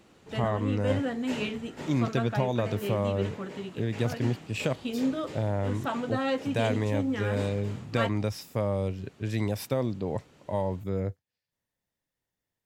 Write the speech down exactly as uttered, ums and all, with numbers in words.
han inte betalade för ganska mycket kött och därmed dömdes för ringa stöld då av